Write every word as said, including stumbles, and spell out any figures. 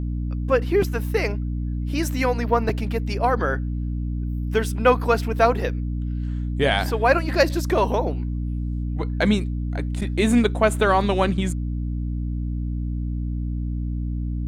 But here's the thing. He's the only one that can get the armor. There's no quest without him. Yeah. So why don't you guys just go home? I mean, isn't the quest there on the one he's...